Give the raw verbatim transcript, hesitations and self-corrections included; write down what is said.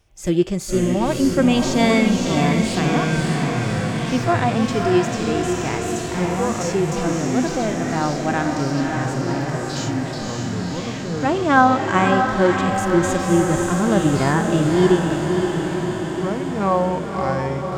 so you can see more information and sign up. Before I introduce today's guest, I want to tell you a little bit about what I'm doing as a life coach. Right now, I coach exclusively with Amalavida, a leading. Right now, I